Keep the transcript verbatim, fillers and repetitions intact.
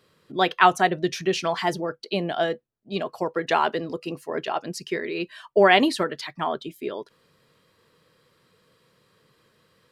like outside of the traditional has worked in a, you know, corporate job and looking for a job in security or any sort of technology field.